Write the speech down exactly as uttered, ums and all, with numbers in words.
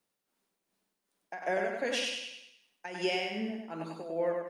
A oireachais a dhéan an chóir